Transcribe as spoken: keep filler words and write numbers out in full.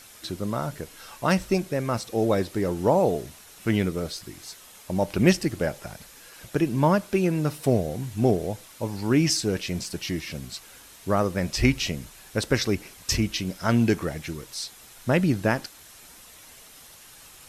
to the market. I think there must always be a role for universities. I'm optimistic about that. But it might be in the form more of research institutions rather than teaching, especially teaching undergraduates. Maybe that